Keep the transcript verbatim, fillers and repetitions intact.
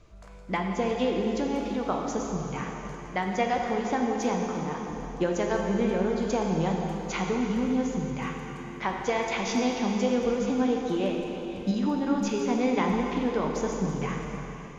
남자에게 의존할 필요가 없었습니다. 남자가 더 이상 오지 않거나 여자가 문을 열어주지 않으면 자동 이혼이었습니다. 각자 자신의 경제력으로 생활했기에 이혼으로 재산을 나눌 필요도 없었습니다.